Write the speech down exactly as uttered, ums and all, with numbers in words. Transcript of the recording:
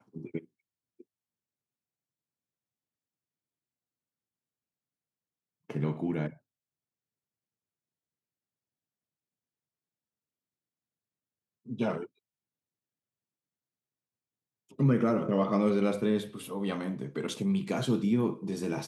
Qué locura, ¿eh? Ya ves. Hombre, claro, trabajando desde las tres, pues obviamente. Pero es que en mi caso, tío, desde las